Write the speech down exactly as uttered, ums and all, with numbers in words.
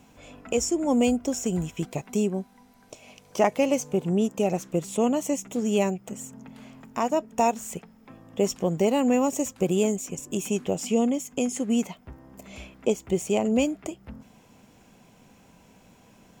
Es un momento significativo, ya que les permite a las personas estudiantes adaptarse, responder a nuevas experiencias y situaciones en su vida, especialmente